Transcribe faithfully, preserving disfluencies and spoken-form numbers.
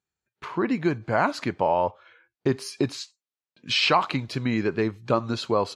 pretty good basketball. It's it's shocking to me that they've done this well